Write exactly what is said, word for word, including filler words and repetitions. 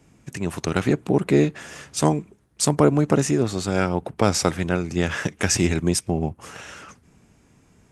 marketing en fotografía porque son, son pare- muy parecidos, o sea, ocupas al final del día casi el mismo,